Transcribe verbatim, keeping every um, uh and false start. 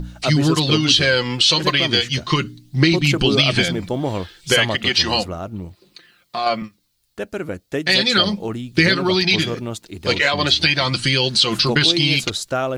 If you were to lose him, somebody that you could maybe believe in, that could get you home. Um, and, you know, they haven't really needed it. Like, Allen has stayed on the field, so Trubisky